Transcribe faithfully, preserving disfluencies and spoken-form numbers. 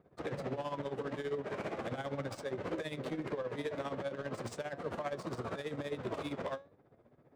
It's long overdue, and I want to say thank you to our Vietnam veterans, the sacrifices that they made to keep our